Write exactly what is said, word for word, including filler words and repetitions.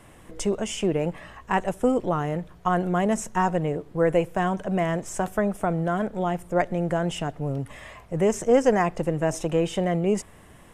to a shooting at a Food Lion on Minas Avenue, where they found a man suffering from non-life-threatening gunshot wound. This is an active investigation, and news